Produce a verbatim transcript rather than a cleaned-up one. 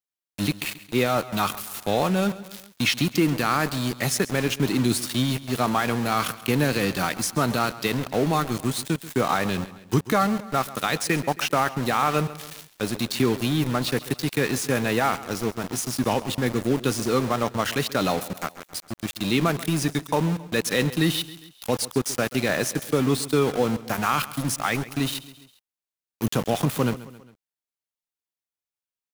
blickt eher nach vorne. Wie steht denn da die Asset-Management-Industrie Ihrer Meinung nach generell da? Ist man da denn auch mal gerüstet für einen Rückgang nach dreizehn bockstarken Jahren? Also die Theorie mancher Kritiker ist ja, naja, also man ist es überhaupt nicht mehr gewohnt, dass es irgendwann auch mal schlechter laufen kann. Es ist durch die Lehman-Krise gekommen, letztendlich, trotz kurzzeitiger Assetverluste, und danach ging es eigentlich unterbrochen von einem